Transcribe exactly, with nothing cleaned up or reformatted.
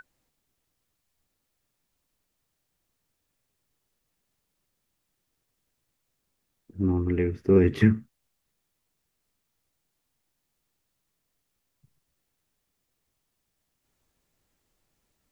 No, no le gustó, de hecho.